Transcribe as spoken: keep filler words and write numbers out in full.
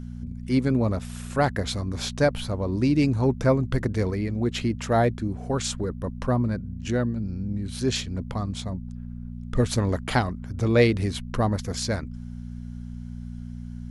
even won a fracas on the steps of a leading hotel in Piccadilly in which he tried to horsewhip a prominent German musician upon some personal account that delayed his promised ascent.